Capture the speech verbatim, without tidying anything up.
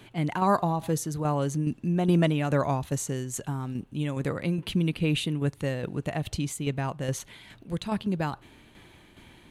And our office, as well as many, many other offices, um, you know, they're in communication with the with the F T C about this. We're talking about